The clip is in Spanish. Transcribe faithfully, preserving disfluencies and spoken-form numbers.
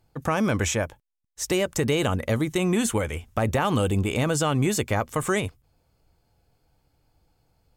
Prime membership. Stay up to date on everything newsworthy by downloading the Amazon Music app for free.